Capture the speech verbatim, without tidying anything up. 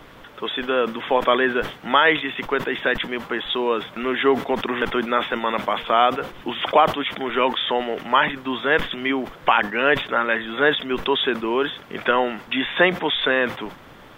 Torcida do Fortaleza, mais de cinquenta e sete mil pessoas no jogo contra o Juventude na semana passada. Os quatro últimos jogos somam mais de duzentos mil pagantes, na verdade duzentos mil torcedores. Então, de cem por cento